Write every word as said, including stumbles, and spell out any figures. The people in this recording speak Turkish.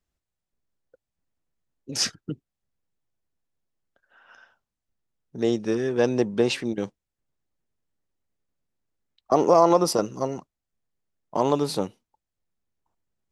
Neydi? Ben de beş bilmiyorum. Anla, anladın sen. An- anladın sen.